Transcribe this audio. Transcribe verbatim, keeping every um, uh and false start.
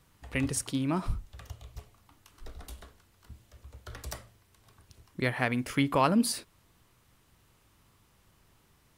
print schema. We are having three columns.